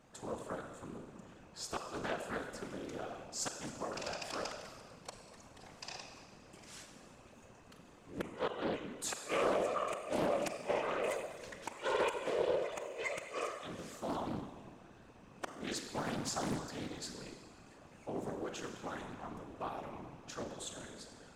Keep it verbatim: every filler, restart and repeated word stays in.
to a fret from the stop of that fret to the uh, second part of that fret. And the thumb is playing simultaneously over what you're playing on the bottom treble strings.